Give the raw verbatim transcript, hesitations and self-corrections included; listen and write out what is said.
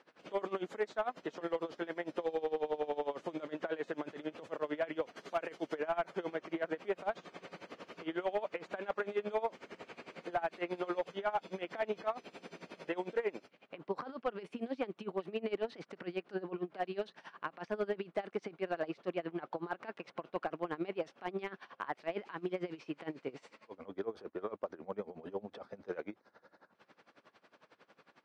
torno y fresa, que son los dos elementos fundamentales del mantenimiento ferroviario para recuperar geometrías de piezas. Y luego están aprendiendo la tecnología mecánica de un tren. Empujado por vecinos y antiguos mineros, este proyecto de voluntarios ha pasado de evitar que se pierda la historia de una comarca que exportó carbón a media España a atraer a miles de visitantes. Porque no quiero que se pierda el patrimonio, como yo, mucha gente de aquí